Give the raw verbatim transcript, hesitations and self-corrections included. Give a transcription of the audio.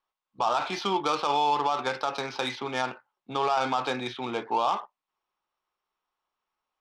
Badakizu gauza gogor bat gertatzen zaizunean nola ematen dizun lekua?